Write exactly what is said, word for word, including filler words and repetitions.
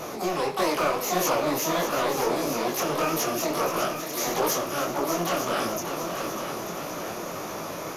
因为被告缺少律师而有益于正当程序条款，使得审判不公正的案子。